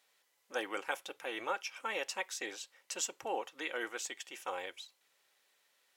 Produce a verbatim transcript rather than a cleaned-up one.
They will have to pay much higher taxes to support the over sixty-fives.